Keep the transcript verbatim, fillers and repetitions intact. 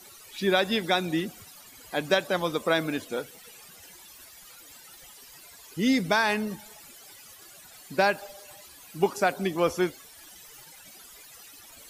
Shri Rajiv Gandhi, at that time was the Prime Minister, he banned that book Satanic Verses